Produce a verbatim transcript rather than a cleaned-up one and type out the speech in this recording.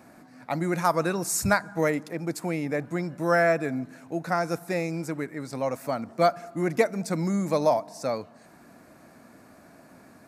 And we would have a little snack break in between. They'd bring bread and all kinds of things. It was a lot of fun. But we would get them to move a lot. So